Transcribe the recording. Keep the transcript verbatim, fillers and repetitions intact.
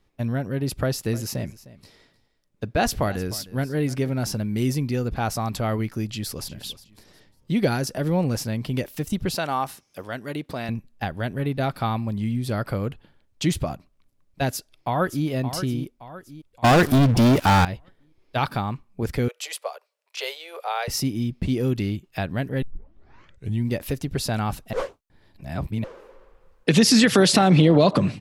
and Rent Ready's price stays price the same. Stays the same. The best part the best is, part Rent Ready's given us an amazing deal to pass on to our weekly Juice listeners. Juice. You guys, everyone listening, can get fifty percent off a Rent Ready plan at rent ready dot com when you use our code JuicePod. That's R E N T R E D I dot com with code JuicePod. J U I C E P O D at Rent Ready. And you can get fifty percent off. Now, you know. If this is your first time here, welcome.